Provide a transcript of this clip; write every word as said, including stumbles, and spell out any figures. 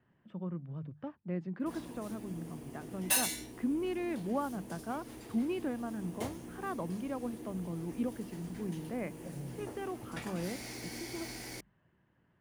저거를 모아뒀다? 네, 지금 그렇게 추정을 하고 있는 겁니다. 그러니까 금리를 모아놨다가 돈이 될 만한 건 팔아 넘기려고 했던 걸로 이렇게 지금 보고 있는데 실제로 과거에